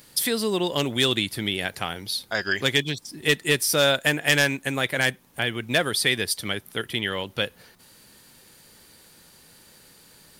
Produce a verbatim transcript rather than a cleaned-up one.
feels a little unwieldy to me at times. I agree. Like it just it it's uh and and and, and like and I I would never say this to my thirteen year old, but